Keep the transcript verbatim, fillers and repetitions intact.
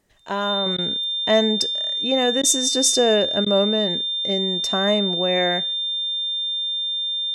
Um, and, you know, this is just a, a moment in time where